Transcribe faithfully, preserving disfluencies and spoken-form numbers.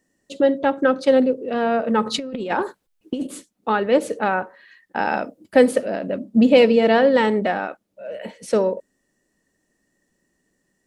management of nocturnal, uh, nocturia, it's always uh, uh, cons uh, the behavioral and uh, so